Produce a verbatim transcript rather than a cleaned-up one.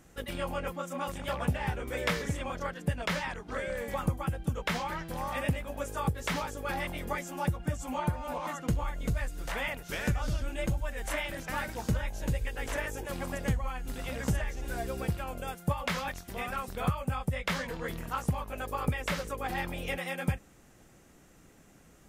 You wanna put some house in your anatomy. You see more charges than a battery. While I'm riding through the park, and a nigga was talking smart, so I had to erase him like a pencil marker. When I pistol park, he best to vanish. A little nigga with a tannish like complexion. Nigga, they dancing them cause they ride through the intersection. You ain't going nuts for much, and I'm gone off that greenery. I smoke on the bomb man, so I had me in the intimate.